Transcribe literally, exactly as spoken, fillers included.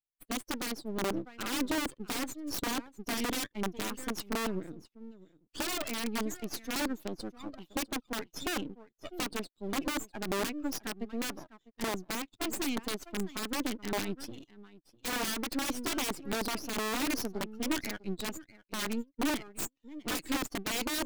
festivals run agents, dozens, smoke, data, and gases from the room. PureAir uses a stronger filter called a HEPA fourteen that filters pollutants at a microscopic level and is backed by scientists from Harvard and M I T. In laboratory studies, users saw noticeably cleaner air in just thirty minutes. When it comes to bagels,